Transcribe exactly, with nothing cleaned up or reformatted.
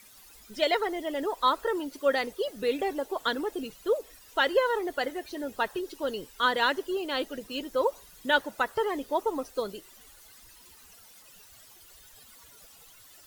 జలవనరులను ఆక్రమించుకోవడానికి బిల్డర్లకు అనుమతులిస్తూ పర్యావరణ పరిరక్షణను పట్టించుకొని ఆ రాజకీయ నాయకుడి తీరుతో నాకు పట్టరాని కోపం వస్తోంది.